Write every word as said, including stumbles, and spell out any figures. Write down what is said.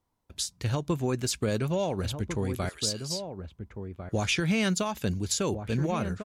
to help avoid the spread of all respiratory viruses. Wash your hands often with soap and water